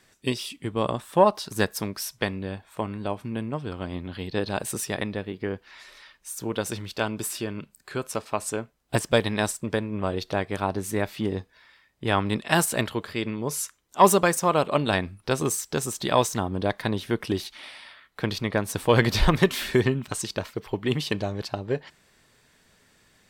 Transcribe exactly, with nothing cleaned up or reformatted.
ich über Fortsetzungsbände von laufenden Novelreihen rede. Da ist es ja in der Regel so, dass ich mich da ein bisschen kürzer fasse als bei den ersten Bänden, weil ich da gerade sehr viel ja um den Ersteindruck reden muss. Außer bei Sword Art Online. Das ist, das ist die Ausnahme. Da kann ich wirklich, könnte ich eine ganze Folge damit füllen, was ich da für Problemchen damit habe.